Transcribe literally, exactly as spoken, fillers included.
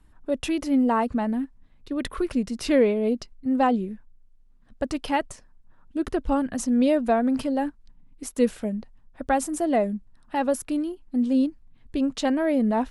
Were treated in like manner, they would quickly deteriorate in value. But the cat, looked upon as a mere vermin-killer, is different, her presence alone, however skinny and lean, being generally enough